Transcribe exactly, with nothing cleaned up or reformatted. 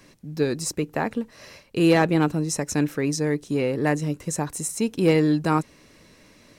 de, du spectacle. Et il y a bien entendu Saxon Fraser, qui est la directrice artistique, et elle danse